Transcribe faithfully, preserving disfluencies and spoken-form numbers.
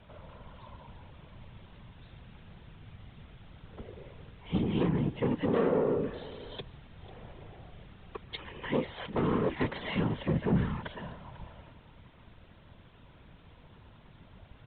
Inhaling through the nose. A nice long exhale through the mouth.